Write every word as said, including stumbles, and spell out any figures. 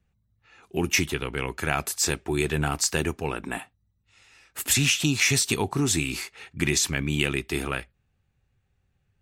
Určitě to bylo krátce po jedenácté dopoledne. V příštích šesti okruzích, kdy jsme míjeli tyhle